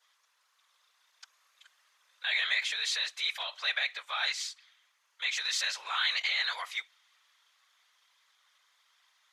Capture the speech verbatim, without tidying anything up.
Now you're gonna make sure this says default playback device. Make sure this says line in, or if you